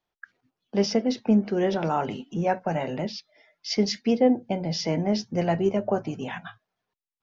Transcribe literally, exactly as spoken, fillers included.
Les seves pintures a l'oli i aquarel·les s'inspiren en escenes de la vida quotidiana.